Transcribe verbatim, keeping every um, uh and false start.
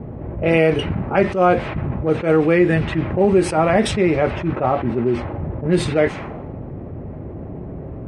And I thought, what better way than to pull this out? I actually have two copies of this, and this is actually